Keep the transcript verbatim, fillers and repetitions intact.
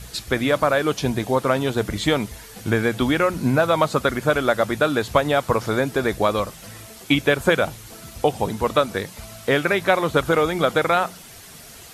pedía para él ochenta y cuatro años de prisión. Le detuvieron nada más aterrizar en la capital de España, procedente de Ecuador. Y tercera, ojo, importante, el rey Carlos tercero de Inglaterra